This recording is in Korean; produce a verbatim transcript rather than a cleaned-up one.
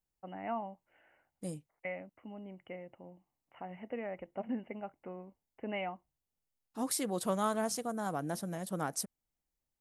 잖아요. 네. 네, 부모님께 더 잘 해드려야겠다는 생각도 드네요. 아, 혹시 뭐 전화를 하시거나 만나셨나요? 저는 아침